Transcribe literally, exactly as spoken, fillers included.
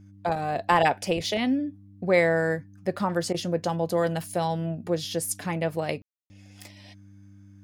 uh, adaptation where the conversation with Dumbledore in the film was just kind of like